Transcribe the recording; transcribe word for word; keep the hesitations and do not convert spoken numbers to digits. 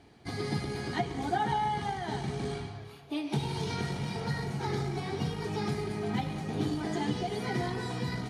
はい、戻る。はい、りんごちゃん照れてます。